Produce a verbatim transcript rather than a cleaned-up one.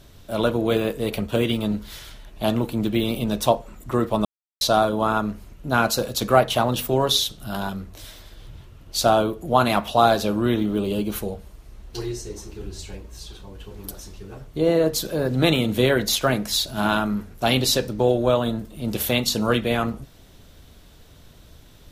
a level where they're competing and, and looking to be in the top group on the. So um, no, it's a it's a great challenge for us. Um, so one our players are really really eager for. What do you see St Kilda's strengths, just while we're talking about St Kilda? Yeah, it's uh, many and varied strengths. Um, they intercept the ball well in, in defence and rebound.